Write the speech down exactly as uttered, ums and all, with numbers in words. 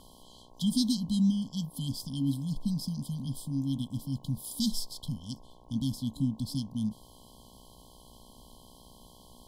Do you think it would be more obvious that he was ripping something off from Reddit if they confessed to it and basically called the segment